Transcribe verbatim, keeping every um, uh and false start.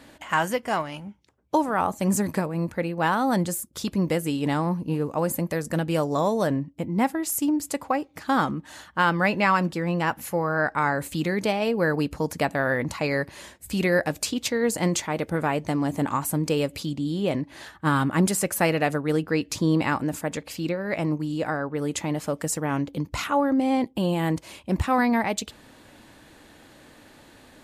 How's it going? Overall, things are going pretty well and just keeping busy, you know. You always think there's going to be a lull, and it never seems to quite come. Um, right now, I'm gearing up for our feeder day, where we pull together our entire feeder of teachers and try to provide them with an awesome day of P D. And um, I'm just excited. I have a really great team out in the Frederick feeder, and we are really trying to focus around empowerment and empowering our educators.